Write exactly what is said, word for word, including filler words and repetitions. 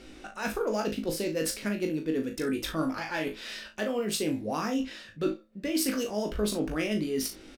I've heard a lot of people say that's kind of getting a bit of a dirty term. I, I, I don't understand why, but basically all a personal brand is